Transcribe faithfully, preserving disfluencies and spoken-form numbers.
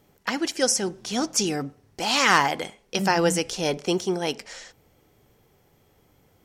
I would feel so guilty or bad if mm-hmm. I was a kid, thinking like,